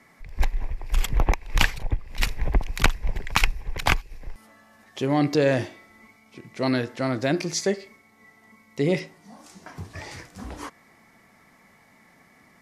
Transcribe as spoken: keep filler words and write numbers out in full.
Do you want uh, do you want a, do you want a dental stick? Do you?